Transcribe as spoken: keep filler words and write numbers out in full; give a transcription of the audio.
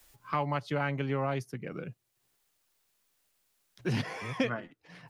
how much you angle your eyes together. Right.